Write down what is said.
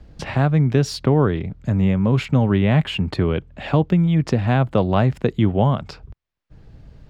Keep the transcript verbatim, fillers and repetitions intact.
Having this story and the emotional reaction to it helping you to have the life that you want.